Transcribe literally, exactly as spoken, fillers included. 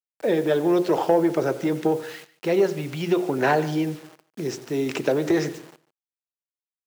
eh, de algún otro hobby, pasatiempo, que hayas vivido con alguien, este, que también te hayas